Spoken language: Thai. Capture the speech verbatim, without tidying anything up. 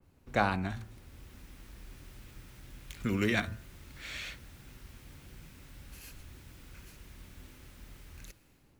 การนะรู้หรือยัง